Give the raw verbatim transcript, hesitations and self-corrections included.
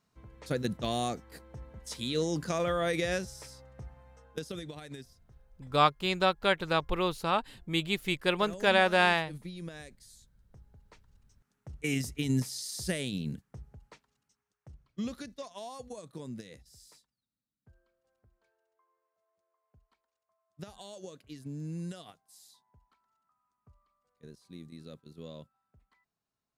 It's like the dark teal color, I guess. There's something behind this. गाह्कें दा घटदा भरोसा मिगी फिकरमंद करै दा है. V-Max is insane. Look at the artwork on this. The artwork is nuts. Okay, let's leave these up as well.